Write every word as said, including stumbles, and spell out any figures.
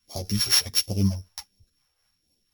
war dieses Experiment.